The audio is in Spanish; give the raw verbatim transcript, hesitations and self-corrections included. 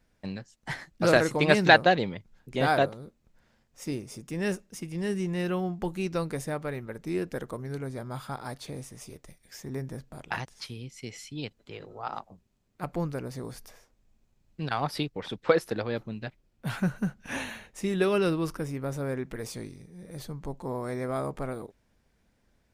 ¿Entiendes? O Lo sea, si tienes plata, recomiendo. dime. Si tienes plata, Claro. Sí, si tienes, si tienes dinero un poquito, aunque sea para invertir, te recomiendo los Yamaha H S siete. Excelentes parlantes. H S siete, wow. Apúntalo si gustas. No, sí, por supuesto, los voy a apuntar. Sí, luego los buscas y vas a ver el precio y es un poco elevado para